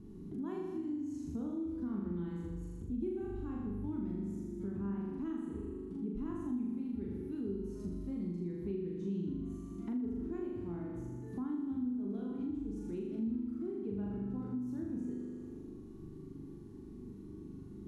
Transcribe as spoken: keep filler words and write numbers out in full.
Life is full of compromises. You give up high performance for high capacity. You pass on your favorite foods to fit into your favorite jeans. And with credit cards, find one with a low interest rate and you could give up important services.